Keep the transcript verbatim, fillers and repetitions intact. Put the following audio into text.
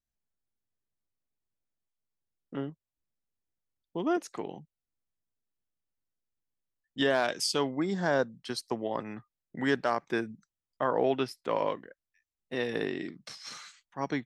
Mm. Well, that's cool. Yeah, so we had just the one. We adopted our oldest dog, a probably